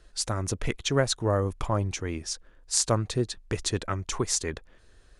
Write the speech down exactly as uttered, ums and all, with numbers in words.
stands a picturesque row of pine trees, stunted, bittered and twisted,